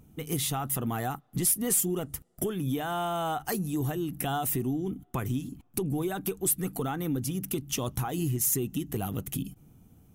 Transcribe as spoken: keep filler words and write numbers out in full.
ने इरशाद फरमाया, जिसने सूरत कुल या अय्युहल काफिरून पढ़ी तो गोया कि उसने कुरान मजीद के चौथाई हिस्से की तिलावत की।